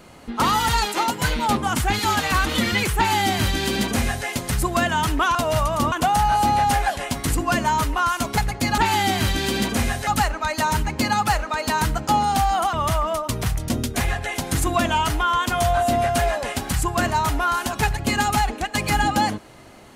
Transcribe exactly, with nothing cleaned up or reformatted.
Ahora todo el mundo, señores, aquí dice: sube la mano, sube la mano, que te quiero ver, quiero ver bailando, te quiero ver bailando. Oh, sube la mano, sube la mano, que te quiero ver, que te quiero ver.